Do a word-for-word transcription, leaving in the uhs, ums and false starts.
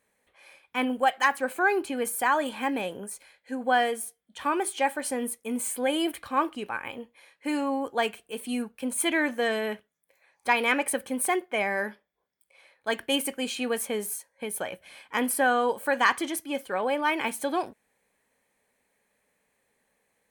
And what that's referring to is Sally Hemings, who was Thomas Jefferson's enslaved concubine, who, like, if you consider the dynamics of consent there, like, basically she was his his slave. And so for that to just be a throwaway line, I still don't